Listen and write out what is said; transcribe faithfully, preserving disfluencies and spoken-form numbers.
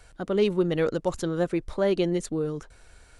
I believe women are at the bottom of every plague in this world.